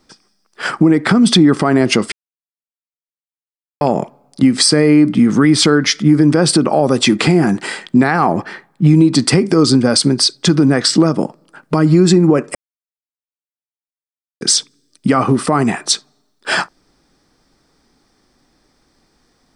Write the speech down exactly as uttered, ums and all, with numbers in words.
When it comes to your financial future, you've saved, you've researched, you've invested all that you can. Now, you need to take those investments to the next level by using what is Yahoo Finance.